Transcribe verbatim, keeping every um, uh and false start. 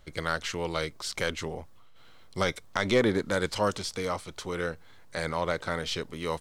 like an actual like schedule. Like I get it that it's hard to stay off of Twitter and all that kind of shit, but yo,